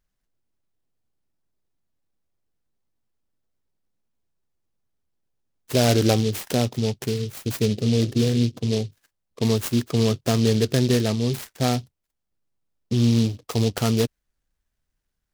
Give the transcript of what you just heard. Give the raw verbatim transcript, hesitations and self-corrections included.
Claro, la música como que se siente muy bien y como, como sí, como también depende de la música, mm, como cambia